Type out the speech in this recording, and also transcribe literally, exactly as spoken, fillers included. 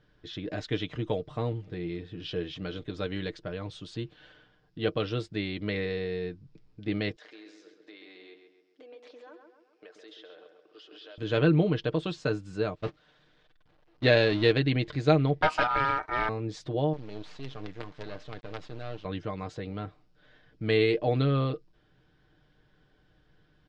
À ce que j'ai cru comprendre, et j'imagine que vous avez eu l'expérience aussi, il n'y a pas juste des, mais, des maîtrises, des... Des maîtrisants? Merci, je, j'avais le mot, mais je n'étais pas sûr si ça se disait, en fait. Il y, a, il y avait des maîtrisants, non pas en histoire, mais aussi, j'en ai vu en relations internationales, j'en ai vu en enseignement. Mais on a...